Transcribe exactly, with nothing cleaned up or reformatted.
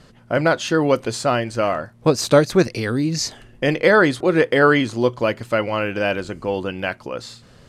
I'm not sure what the signs are. Well, it starts with Aries. And Aries, what did Aries look like if I wanted that as a golden necklace?